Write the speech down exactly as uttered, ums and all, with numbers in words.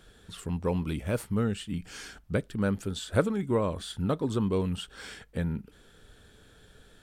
From Bromley, Have Mercy, Back to Memphis, Heavenly Grass, Knuckles and Bones, and